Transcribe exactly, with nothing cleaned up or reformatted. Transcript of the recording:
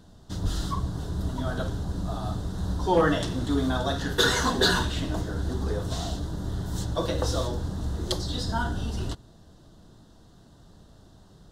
And you end up uh, chlorinating, doing an electrophoresis chlorination of your nucleophile. Okay, so it's just not easy.